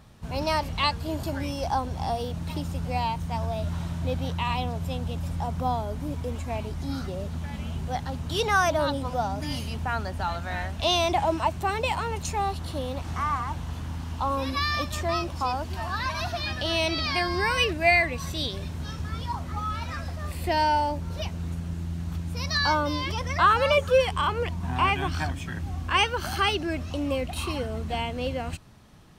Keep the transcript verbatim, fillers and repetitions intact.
Right now it's acting to be um, a piece of grass, that way maybe I don't think it's a bug and try to eat it. But I do know I don't eat bugs. I can't believe you found this, Oliver. And um, I found it on a trash can at um, a train park, and they're really rare to see. So um, I'm gonna do. I'm. Gonna, I have a. I have a hybrid in there too that maybe I'll.